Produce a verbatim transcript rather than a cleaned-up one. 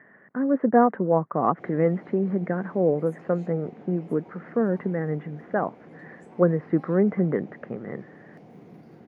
I was about to walk off, convinced he had got hold of something he would prefer to manage himself, when the superintendent came in.